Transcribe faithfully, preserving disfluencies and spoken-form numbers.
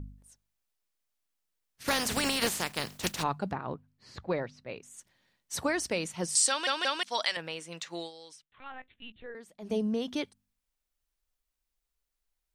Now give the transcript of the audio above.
Friends, we need a second to talk about Squarespace. Squarespace has so many, so many full and amazing tools, product features, and they make it